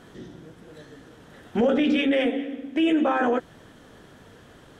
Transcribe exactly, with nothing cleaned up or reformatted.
मोदी जी ने तीन बार